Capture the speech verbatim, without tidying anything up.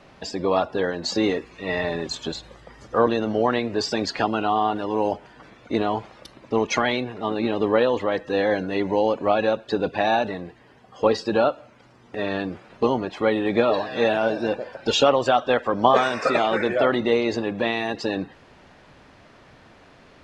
to go out there and see it, and it's just early in the morning. This thing's coming on a little, you know, little train on the, you know, the rails right there, and they roll it right up to the pad and hoist it up, and boom, it's ready to go. Yeah, the, the shuttle's out there for months, you know, a good thirty days in advance, and